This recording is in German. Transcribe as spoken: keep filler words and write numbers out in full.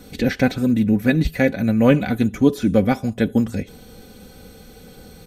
Berichterstatterin die Notwendigkeit einer neuen Agentur zur Überwachung der Grundrechte.